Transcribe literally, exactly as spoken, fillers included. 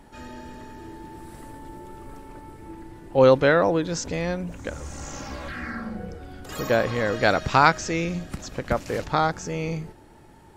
Oil barrel we just scanned. Got, we got here, we got epoxy. Let's pick up the epoxy.